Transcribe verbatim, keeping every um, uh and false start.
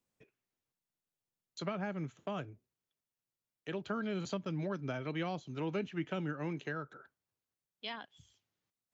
It's about having fun. It'll turn into something more than that. It'll be awesome. It'll eventually become your own character. Yes.